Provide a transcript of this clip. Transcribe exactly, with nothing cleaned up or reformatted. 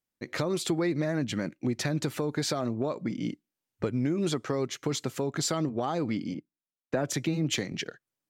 When it comes to weight management, we tend to focus on what we eat, but Noom's approach puts the focus on why we eat. That's a game changer.